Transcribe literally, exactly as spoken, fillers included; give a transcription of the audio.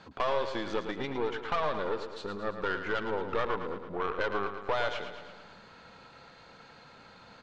The policies of the English colonists and of their general government were ever flashing.